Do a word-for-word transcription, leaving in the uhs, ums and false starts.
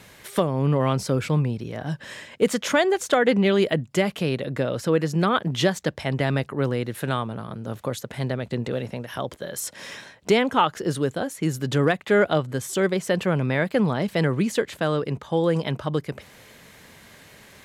phone or on social media. It's a trend that started nearly a decade ago, so it is not just a pandemic-related phenomenon. Of course, the pandemic didn't do anything to help this. Dan Cox is with us. He's the director of the Survey Center on American Life and a research fellow in polling and public opinion.